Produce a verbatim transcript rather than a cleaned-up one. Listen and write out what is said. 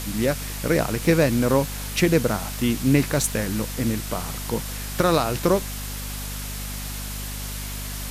famiglia reale che vennero celebrati nel castello e nel parco. Tra l'altro